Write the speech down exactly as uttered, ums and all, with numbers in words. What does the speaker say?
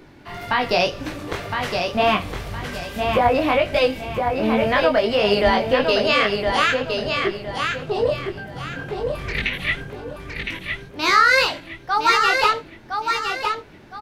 Bye chị. Bye chị. Nè. Nè. Chơi với Harry đi. Chơi với Harry. Nó có bị gì là kêu chị nha. Là kêu chị nha. Mẹ ơi, con qua nhà Trâm. Con qua nhà Trâm.